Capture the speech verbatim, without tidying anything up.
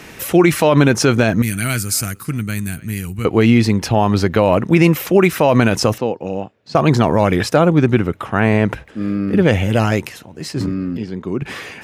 forty-five minutes of that meal. Now, as I say, it couldn't have been that meal, but we're using time as a guide. Within forty-five minutes, I thought, oh, something's not right here. I started with a bit of a cramp, mm. bit of a headache. Oh, this isn't, mm. isn't good.